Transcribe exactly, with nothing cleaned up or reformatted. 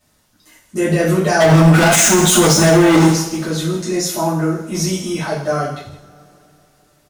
Their debut album, Grassroots, was never released because Ruthless founder Eazy-E had died.